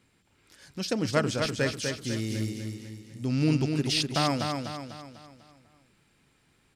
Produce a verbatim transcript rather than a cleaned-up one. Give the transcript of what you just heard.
Nós temos vários aspectos que, do mundo cristão